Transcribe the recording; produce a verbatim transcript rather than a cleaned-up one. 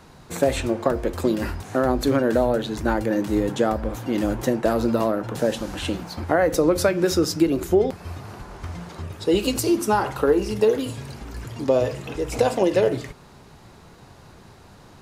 Professional carpet cleaner around two hundred dollars is not going to do a job of, you know, a ten thousand dollar professional machine. So, all right, so it looks like this is getting full. So you can see it's not crazy dirty, but it's definitely dirty.